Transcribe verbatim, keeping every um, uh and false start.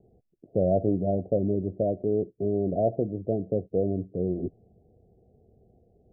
So I think that would play a major factor. And also just don't trust Brandon Staley.